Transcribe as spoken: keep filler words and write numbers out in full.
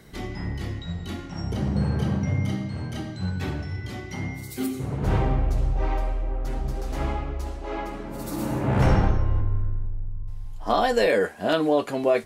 Hi there, and welcome back